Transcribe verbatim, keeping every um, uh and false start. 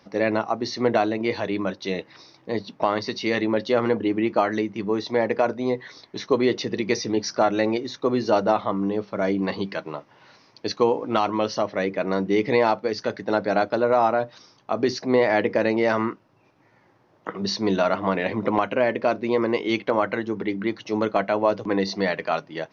रहना। अब इसमें डालेंगे हरी मिर्चें, पाँच से छः हरी मिर्चें हमने बरी बरी काट ली थी वो इसमें ऐड कर दी हैं। इसको भी अच्छे तरीके से मिक्स कर लेंगे। इसको भी ज़्यादा हमने फ्राई नहीं करना, इसको नॉर्मल सा फ्राई करना। देख रहे हैं आपका इसका कितना प्यारा कलर आ रहा है। अब इसमें ऐड करेंगे हम बिस्मिल्लाह रहमान रहीम टमाटर ऐड कर दिए मैंने। एक टमाटर जो बरीक बरीक चुम्बर काटा हुआ तो मैंने इसमें ऐड कर दिया।